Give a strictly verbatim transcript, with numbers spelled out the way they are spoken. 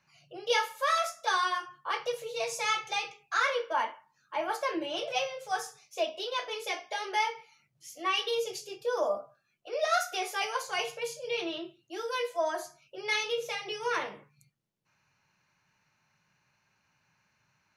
India's first uh, artificial satellite Aryabhat. I was the main driving force setting up in September nineteen sixty-two. In last days, I was vice president in Human Force in nineteen seventy-one.